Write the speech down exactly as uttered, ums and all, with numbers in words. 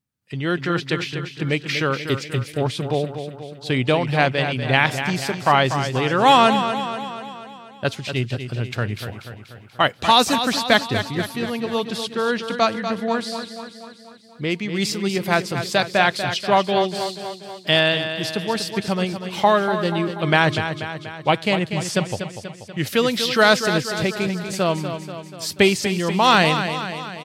in your jurisdiction to make sure it's enforceable so you don't have any nasty surprises later on. That's what you need an attorney for. All right, positive perspective. You're feeling a little discouraged about your divorce. Maybe recently you've had some setbacks and struggles, and this divorce is becoming harder than you imagined. Why can't it be simple? You're feeling stressed and it's taking some space in your mind.